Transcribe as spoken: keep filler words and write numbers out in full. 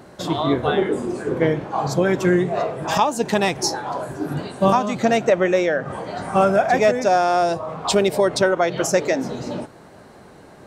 Here. Okay, so actually, how's the connect? Uh, How do you connect every layer uh, to actually, get uh, twenty-four terabyte per second?